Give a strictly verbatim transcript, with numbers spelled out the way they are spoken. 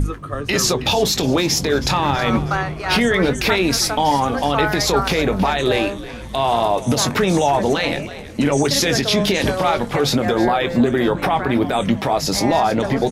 is supposed to waste their time hearing a case on, on if it's okay to violate uh, the supreme law of the land, you know, which says that you can't deprive a person of their life, liberty, or property without due process of law. I know people